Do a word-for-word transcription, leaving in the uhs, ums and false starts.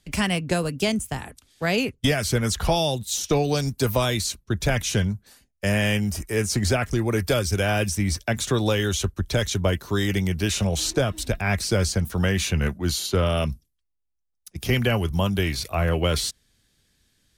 kind of go against that, right? Yes, and it's called Stolen Device Protection, and it's exactly what it does. It adds these extra layers of protection by creating additional steps to access information. It was, uh, it came down with Monday's iOS